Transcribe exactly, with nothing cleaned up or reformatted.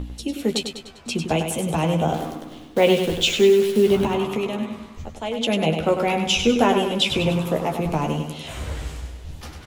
Q for two, two bites in body love. Ready for true food and body freedom? Apply to join my program, True Body Image Freedom for Everybody.